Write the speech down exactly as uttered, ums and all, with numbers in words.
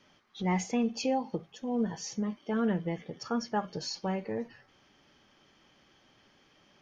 La ceinture retourne à SmackDown avec le transfert de Swagger.